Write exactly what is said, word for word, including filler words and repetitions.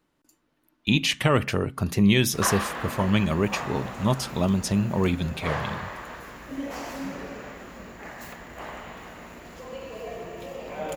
Each character continues as if performing a ritual, not lamenting or even caring.